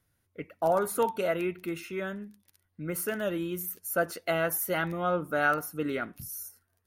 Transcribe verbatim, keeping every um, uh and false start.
It also carried Christian missionaries such as Samuel Wells Williams.